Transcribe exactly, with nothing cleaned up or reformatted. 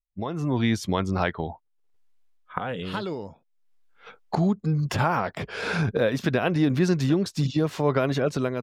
Moinsen Maurice, moinsen Heiko. Hi. Hallo. Guten Tag. Äh, ich bin der Andi und wir sind die Jungs, die hier vor gar nicht allzu langer